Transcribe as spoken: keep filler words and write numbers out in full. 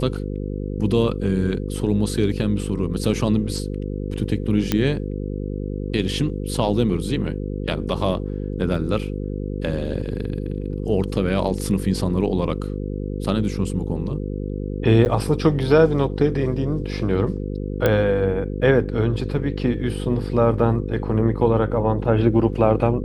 tak. Bu da e, sorulması gereken bir soru. Mesela şu anda biz bütün teknolojiye erişim sağlayamıyoruz değil mi? Yani daha ne derler e, orta veya alt sınıf insanları olarak. Sen ne düşünüyorsun bu konuda? E, aslında çok güzel bir noktaya değindiğini düşünüyorum. Ee, evet, önce tabii ki üst sınıflardan, ekonomik olarak avantajlı gruplardan